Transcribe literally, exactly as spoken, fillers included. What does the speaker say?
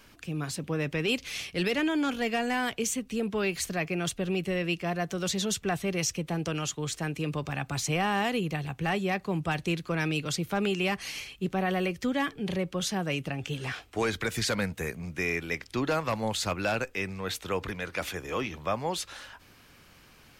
¿Qué más se puede pedir? El verano nos regala ese tiempo extra que nos permite dedicar a todos esos placeres que tanto nos gustan. Tiempo para pasear, ir a la playa, compartir con amigos y familia y para la lectura reposada y tranquila. Pues precisamente de lectura vamos a hablar en nuestro primer café de hoy. Vamos